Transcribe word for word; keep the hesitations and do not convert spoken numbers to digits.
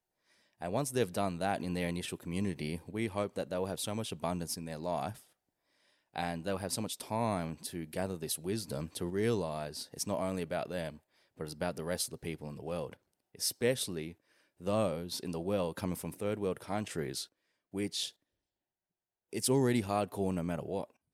And once they've done that in their initial community, we hope that they will have so much abundance in their life and they'll have so much time to gather this wisdom to realize it's not only about them, but it's about the rest of the people in the world, especially those in the world coming from third world countries, which it's already hardcore no matter what.